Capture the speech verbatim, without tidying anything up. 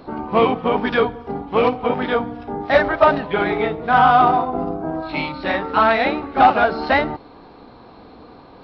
Whoop-whoopie-doo, whoop-whoopie-doo, everybody's doing it now. She says, I ain't got a cent.